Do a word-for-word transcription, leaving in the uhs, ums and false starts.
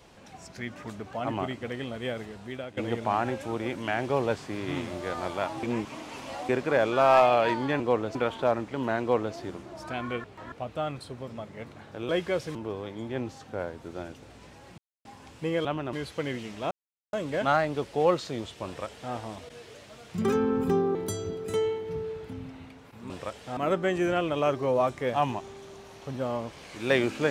Street food panipuri கடைகள் நிறையா இருக்குது. பீடா கடைகள், பானிபூரி, மேங்கோ லஸ்ஸி இங்கே நல்லா இங்கே இருக்கிற எல்லா இந்தியன் கோ லஸ்ஸி ரெஸ்டாரண்ட்லையும் மேங்கோ லஸ்ஸி இருக்கும். Standard Pathaan super market Lyca Simbu இந்தியன்ஸ்க்கு இதுதான் இது. நீங்கள் எல்லாமே நம்ம யூஸ் பண்ணியிருக்கீங்களா? இங்கே நான் இங்கே கோல்ஸ் யூஸ் பண்ணுறேன். ஆஹா மழை பெஞ்சதுனால நல்லா இருக்கும் வாக்கு. ஆமாம் கொஞ்சம் இல்லை யூஸ்வலாக